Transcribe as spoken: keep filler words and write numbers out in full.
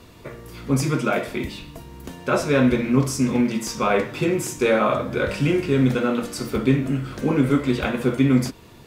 Und sie wird leitfähig. Das werden wir nutzen, um die zwei Pins der, der Klinke miteinander zu verbinden, ohne wirklich eine Verbindung zu